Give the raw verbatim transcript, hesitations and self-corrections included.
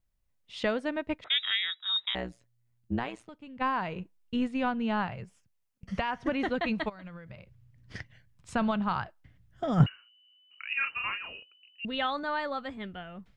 shows him a picture, says, nice looking guy, easy on the eyes. That's what he's looking for in a roommate. Someone hot. Huh. We all know I love a himbo.